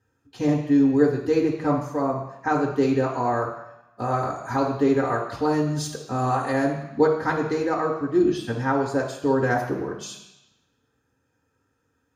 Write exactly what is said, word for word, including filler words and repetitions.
can't do, where the data come from, how the data are, uh, how the data are cleansed, uh, and what kind of data are produced, and how is that stored afterwards.